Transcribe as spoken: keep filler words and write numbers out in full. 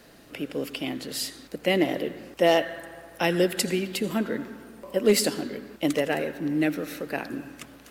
people of Kansas, but then added that I live to be two hundred, at least one hundred, and that I have never forgotten